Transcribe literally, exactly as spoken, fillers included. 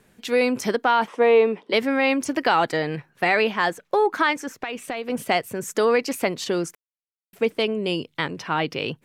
Bedroom to the bathroom, living room to the garden, Very has all kinds of space-saving sets and storage essentials, everything neat and tidy.